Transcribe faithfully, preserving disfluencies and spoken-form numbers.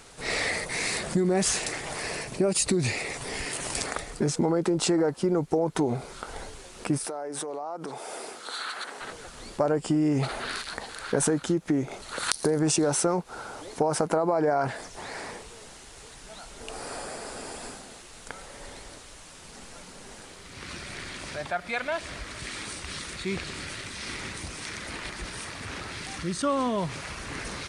mil metros de altitude. Nesse momento a gente chega aqui no ponto que está isolado para que essa equipe da investigação possa trabalhar. ¿Levantar piernas? Sí. ¿Listo?